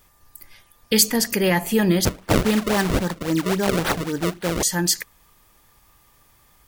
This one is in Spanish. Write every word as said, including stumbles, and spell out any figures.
Estas creaciones siempre han sorprendido a los eruditos sánscritos.